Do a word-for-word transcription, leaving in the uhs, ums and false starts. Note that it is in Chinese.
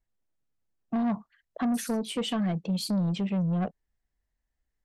哦，他们说去上海迪士尼就是你要